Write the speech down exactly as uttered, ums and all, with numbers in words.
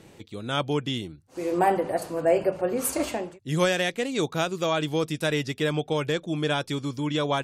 Kiona bodi. We remanded at Muthaiga police station. Ihoya rĩake rĩgĩũka thutha wa riboti itarĩ njĩkĩre mũkonde kumĩra atĩ ũthuthuria wa